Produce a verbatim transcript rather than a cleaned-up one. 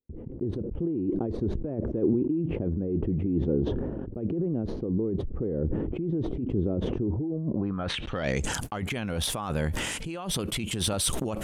is a plea, I suspect, that we each have made to Jesus. By giving us the Lord's Prayer, Jesus teaches us to whom we must pray, our generous Father. He also teaches us what